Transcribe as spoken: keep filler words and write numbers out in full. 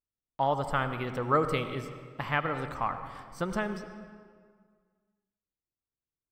all the time to get it to rotate is a habit of the car. Sometimes